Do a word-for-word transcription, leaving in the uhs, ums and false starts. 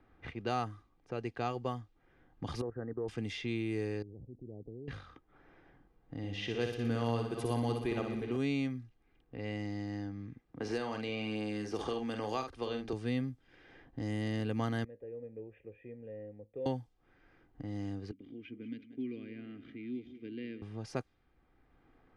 יחידה צדיק ארבע, מחזור שאני באופן אישי זכיתי להדריך, שירת מאוד, בצורה מאוד פעילה במילואים, וזהו, אני זוכר ממנו רק דברים טובים. למען האמת היום הם לאו שלושים למותו, וזה בחור שבאמת כולו היה חיוך ולב, עשה